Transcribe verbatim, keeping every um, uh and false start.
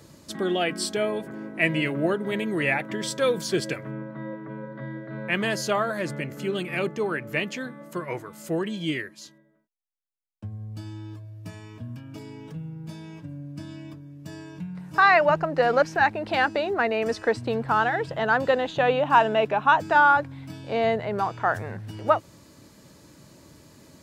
Light stove, and the award-winning reactor stove system. M S R has been fueling outdoor adventure for over forty years. Hi, welcome to Lip Smacking Camping. My name is Christine Connors, and I'm going to show you how to make a hot dog in a milk carton. Well,